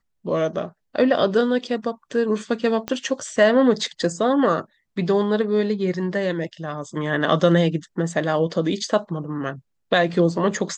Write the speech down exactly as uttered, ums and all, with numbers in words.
bu arada. Öyle Adana kebaptır, Urfa kebaptır çok sevmem açıkçası ama bir de onları böyle yerinde yemek lazım. Yani Adana'ya gidip mesela o tadı hiç tatmadım ben. Belki o zaman çok